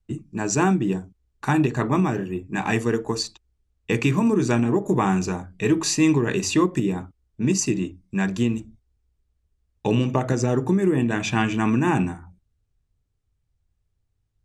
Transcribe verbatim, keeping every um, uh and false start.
na Zambia kandi ekagwa amariri na Ivory Coast. Ekiha omu ruzaana rw'okubanza erikusingurwa Ethiopia, Misiri na Guinea. Omu mpaka za rukumi rwenda nshanju na munaana